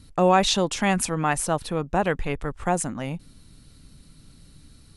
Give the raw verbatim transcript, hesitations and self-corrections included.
Oh, I shall transfer myself to a better paper presently.